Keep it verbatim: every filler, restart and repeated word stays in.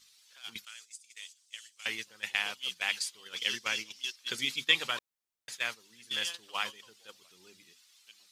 we finally see that everybody is going to have a backstory. Like everybody, because if you think about it, you have to have a reason as to why they hooked up with Olivia.